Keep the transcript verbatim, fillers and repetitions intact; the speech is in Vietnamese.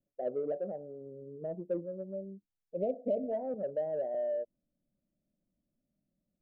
tại vì là cái thằng Man City nó nó nó rớt kém quá, thành ra là